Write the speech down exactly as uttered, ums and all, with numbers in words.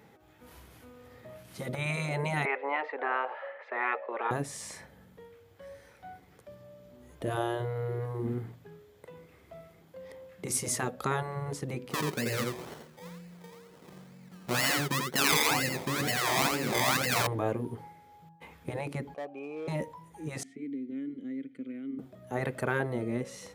Jadi ini airnya sudah saya kuras dan disisakan sedikit ya. Yang baru ini kita diisi dengan air keran air keran ya guys.